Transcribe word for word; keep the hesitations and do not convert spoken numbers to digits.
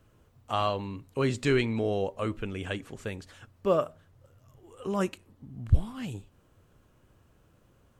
Um, or he's doing more openly hateful things. But, like, why?